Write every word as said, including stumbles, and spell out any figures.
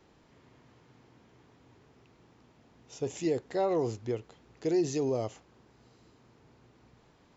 sofia karlberg crazy love